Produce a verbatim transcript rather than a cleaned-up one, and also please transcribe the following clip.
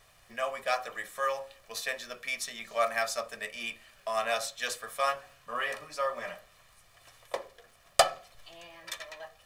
No, we got the referral. We'll send you the pizza. You go out and have something to eat on us just for fun. Maria, who's our winner?